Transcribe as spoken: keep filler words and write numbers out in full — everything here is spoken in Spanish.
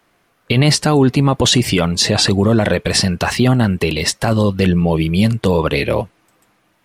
En esta última posición se aseguró la representación ante el Estado del movimiento obrero.